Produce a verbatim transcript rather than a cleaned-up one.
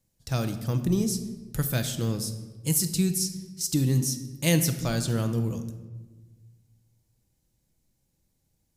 hospitality companies, professionals, institutes, students, and suppliers around the world.